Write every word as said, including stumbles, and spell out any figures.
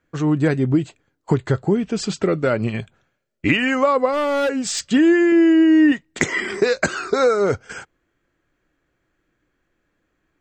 же у дяди быть хоть какое-то сострадание. «Иловайский!»